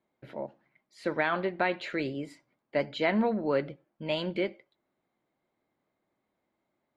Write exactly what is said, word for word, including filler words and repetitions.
surrounded by trees that General Wood named it